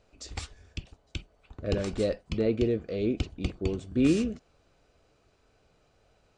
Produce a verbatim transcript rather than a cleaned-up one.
And I get negative eight equals B.